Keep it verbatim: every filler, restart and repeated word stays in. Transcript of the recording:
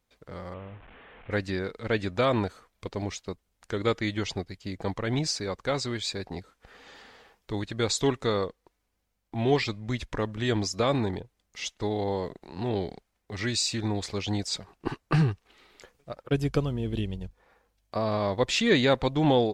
ради, ради данных, потому что когда ты идешь на такие компромиссы и отказываешься от них, то у тебя столько может быть проблем с данными, что, ну, жизнь сильно усложнится. Ради экономии времени. А, вообще, я подумал